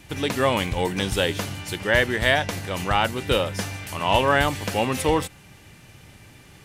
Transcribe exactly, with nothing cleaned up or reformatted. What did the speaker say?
rapidly growing organization. So grab your hat and come ride with us on All Around Performance Horse